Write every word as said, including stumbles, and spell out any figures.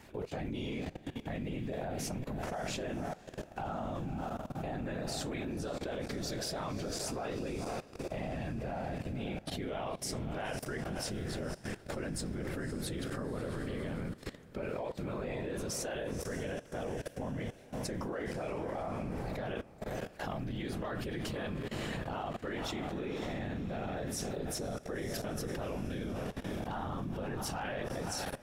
which I need. I need uh, some compression, um, and then it swings up that acoustic sound just slightly, and uh, I can E Q out some bad frequencies or put in some good frequencies per whatever gig I'm in. But ultimately, it is a set it and forget it pedal for me. It's a great pedal. Um, I got it on the used market again, uh, pretty cheaply, and uh, it's it's a pretty expensive pedal new, um, but it's high. It's